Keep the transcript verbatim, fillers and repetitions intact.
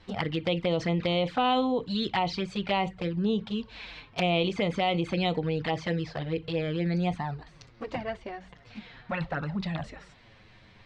arquitecta y docente de FADU, y a Jessica Stelnicki, eh, licenciada en Diseño de Comunicación Visual. Eh, bienvenidas a ambas. Muchas gracias. Buenas tardes, muchas gracias.